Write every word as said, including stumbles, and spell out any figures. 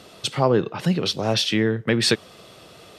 It was probably, I think it was last year, maybe six